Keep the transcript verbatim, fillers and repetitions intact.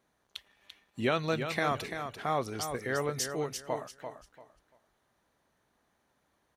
Yunlin, Yunlin County, County houses the Airland Sports Park. Park.